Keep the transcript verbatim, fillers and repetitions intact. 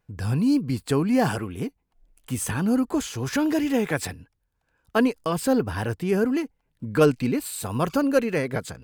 धनी बिचौलियाहरूले किसानहरूको शोषण गरिरहेका छन् अनि असल भारतीयहरूले गल्तीले समर्थन गरिरहेका छन्।